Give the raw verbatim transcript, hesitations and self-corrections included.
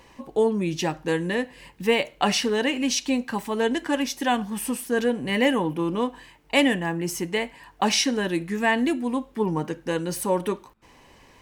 olmayacaklarını ve aşılara ilişkin kafalarını karıştıran hususların neler olduğunu, en önemlisi de aşıları güvenli bulup bulmadıklarını sorduk.